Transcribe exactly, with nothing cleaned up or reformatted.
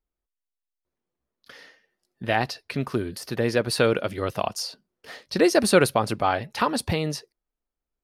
That concludes today's episode of Your Thoughts. Today's episode is sponsored by Thomas Paine's